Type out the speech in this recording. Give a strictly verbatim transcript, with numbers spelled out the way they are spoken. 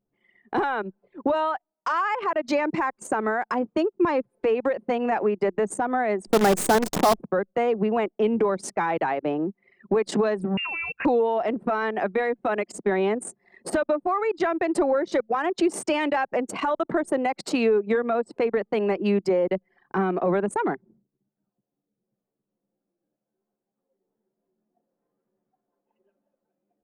Um, well, I had a jam-packed summer. I think my favorite thing that we did this summer is for my son's twelfth birthday, we went indoor skydiving, which was really cool and fun, a very fun experience. So before we jump into worship, why don't you stand up and tell the person next to you your most favorite thing that you did um, over the summer.